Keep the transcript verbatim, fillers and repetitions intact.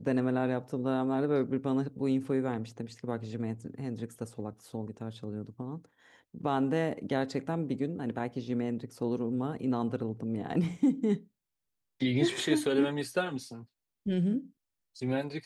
denemeler yaptığım dönemlerde böyle bir bana bu infoyu vermiş. Demişti ki bak Jimi Hendrix de sol, sol gitar çalıyordu falan. Ben de gerçekten bir gün hani belki Jimi Hendrix oluruma inandırıldım yani. İlginç bir şey söylememi ister misin? Hı hı. Jimi Hendrix